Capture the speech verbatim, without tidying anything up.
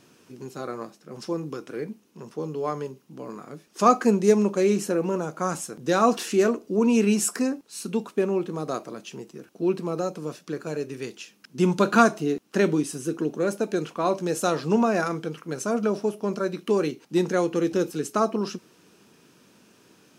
din țara noastră, în fond bătrâni, în fond oameni bolnavi, fac îndemnul ca ei să rămână acasă. De altfel, unii riscă să duc pe în ultima dată la cimitir. Cu ultima dată va fi plecarea de veci. Din păcate, trebuie să zic lucrul ăsta pentru că alt mesaj nu mai am, pentru că mesajele au fost contradictorii dintre autoritățile statului și